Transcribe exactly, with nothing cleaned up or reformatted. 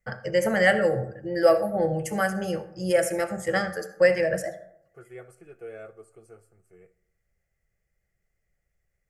De esa manera lo, lo hago como mucho más mío y así me ha funcionado, entonces puede llegar a ser. Pues digamos que yo te voy a dar dos consejos en ese,